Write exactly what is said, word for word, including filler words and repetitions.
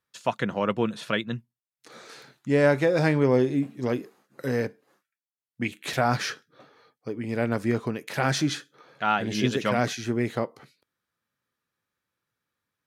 It's fucking horrible and it's frightening. Yeah, I get the thing with like like uh, we crash, like when you're in a vehicle and it crashes. Ah, and as soon as it jump. crashes, you wake up.